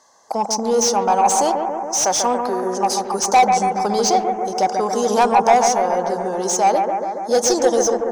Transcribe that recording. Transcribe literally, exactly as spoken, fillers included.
continuer sur ma lancée, sachant que je n'en suis qu'au stade du premier jet et qu'a priori rien ne m'empêche de me laisser aller? Y a-t-il des raisons